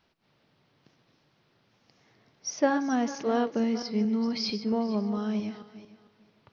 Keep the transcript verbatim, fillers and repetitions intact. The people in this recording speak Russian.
самое слабое звено седьмого мая